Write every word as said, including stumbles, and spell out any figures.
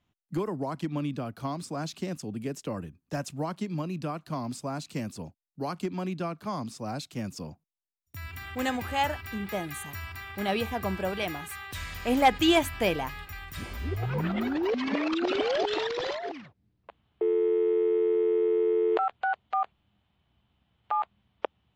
Go to rocketmoney.com slash cancel to get started. That's rocketmoney.com slash cancel. rocketmoney.com slash cancel. Una mujer intensa, una vieja con problemas. Es la tía Estela.